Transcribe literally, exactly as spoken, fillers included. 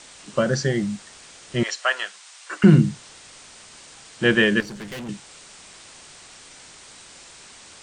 Parece en, en España, desde, desde pequeño.